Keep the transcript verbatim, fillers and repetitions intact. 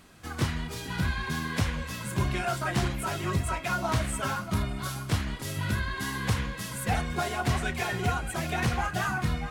Звуки раздаются, льются голоса. Светлая музыка льется, как вода.